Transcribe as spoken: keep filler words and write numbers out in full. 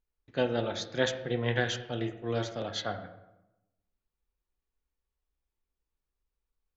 de les tres primeres pel·lícules de la saga.